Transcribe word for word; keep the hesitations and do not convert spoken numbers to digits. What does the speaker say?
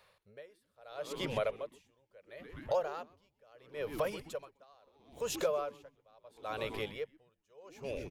میں اس خراش کی مرمت شروع کرنے اور آپ کی گاڑی میں وہی چمکدار خوشگوار شکل واپس لانے کے لیے پرجوش ہوں۔